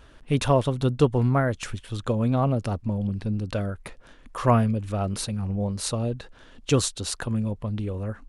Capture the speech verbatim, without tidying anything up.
He thought of the double march which was going on at that moment in the dark, crime advancing on one side, justice coming up on the other.